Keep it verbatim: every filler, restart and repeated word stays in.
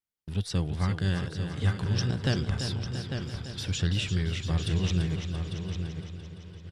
Zwrócę uwagę, jak różne tempa są. Słyszeliśmy już bardzo różne